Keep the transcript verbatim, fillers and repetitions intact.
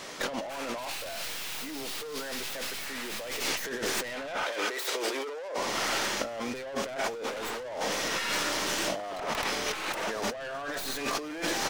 come on and off that. You will program the temperature you'd like it to trigger the fan at, and basically leave it alone. Um, they are backlit as well. Uh, you know, wire harness is included.